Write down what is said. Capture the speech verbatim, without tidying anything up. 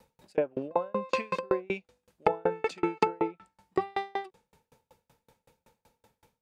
So I have one, two, three, one, two, three.